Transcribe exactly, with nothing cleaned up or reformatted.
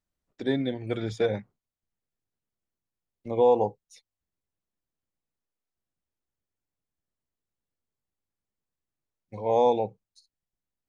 ترن من غير لسان. غلط. غلط.